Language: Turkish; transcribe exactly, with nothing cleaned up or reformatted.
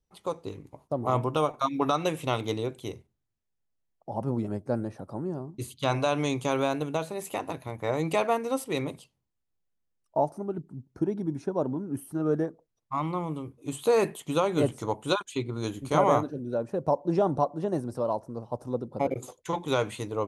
Antrikot değil bu. Ha, Tamam. burada bak lan, buradan da bir final geliyor ki. Abi bu yemekler ne, şaka mı ya? İskender mi Hünkar beğendi mi dersen İskender kanka ya. Hünkar beğendi nasıl bir yemek? Altında böyle püre gibi bir şey var bunun. Üstüne böyle Anlamadım. Üstte et güzel et. gözüküyor. Bak güzel bir şey gibi gözüküyor Hünkar beğendi, ama çok güzel bir şey. Patlıcan, patlıcan ezmesi var altında hatırladığım kadarıyla. of, çok güzel bir şeydir o.